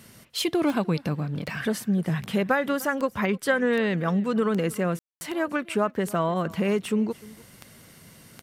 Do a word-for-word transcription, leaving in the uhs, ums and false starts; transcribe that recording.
시도를 하고 있다고 합니다. 그렇습니다. 개발도상국 발전을 명분으로 내세워서 세력을 규합해서 대중국